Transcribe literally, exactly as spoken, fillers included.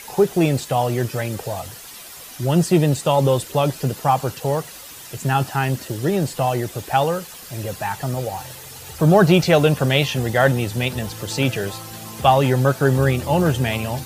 quickly install your drain plug. Once you've installed those plugs to the proper torque, it's now time to reinstall your propeller and get back on the water. For more detailed information regarding these maintenance procedures, follow your Mercury Marine Owner's Manual